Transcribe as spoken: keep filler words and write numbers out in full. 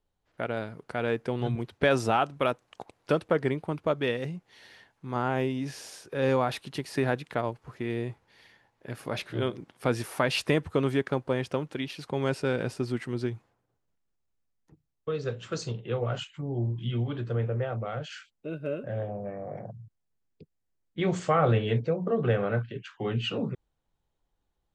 O cara, o cara tem um nome muito pesado, pra, tanto pra gringo quanto pra B R, mas é, eu acho que tinha que ser radical, porque é, acho que eu- faz, faz tempo que eu não via campanhas tão tristes como essa, essas últimas aí. Pois é, tipo assim, eu acho que o Yuri também tá bem abaixo. Uhum. E o Fallen, ele tem um problema, né? Porque, tipo, a gente não vê.